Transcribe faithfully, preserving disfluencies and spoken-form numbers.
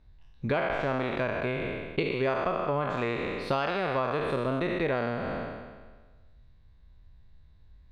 ਗੱਠ ਸ਼ਾਮਿਲ ਕਰਕੇ ਇੱਕ ਵਿਆਪਕ ਪਹੁੰਚ ਲਈ ਸਾਰੀਆਂ ਵਾਜਬ ਸੰਬੰਧਿਤ ਧਿਰਾਂ ਨੂੰ